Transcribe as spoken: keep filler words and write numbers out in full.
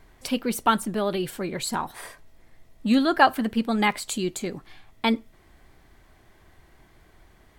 take responsibility for yourself. You look out for the people next to you too. And